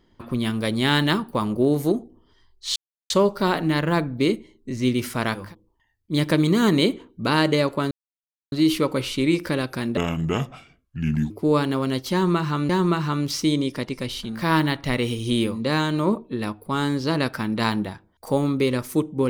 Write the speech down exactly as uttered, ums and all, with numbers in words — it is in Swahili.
kunyang'anyana kwa nguvu. Soka na rugby zilifaraka. Miaka minane baada ya kuanzishwa kwa shirika la kandanda lilikuwa na wanachama hamdama hamsini katika shindano. Tarehe hiyo, shindano la kwanza la kandanda, kombe la football